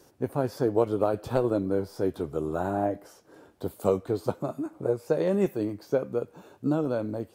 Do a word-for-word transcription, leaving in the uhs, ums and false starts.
If I say, what did I tell them? They'll say to relax, to focus on. They'll say anything except that, no, they're making